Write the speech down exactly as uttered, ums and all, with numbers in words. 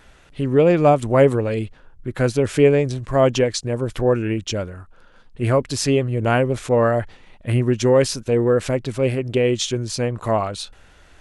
He really loved Waverley because their feelings and projects never thwarted each other. He hoped to see him united with Flora, and he rejoiced that they were effectively engaged in the same cause.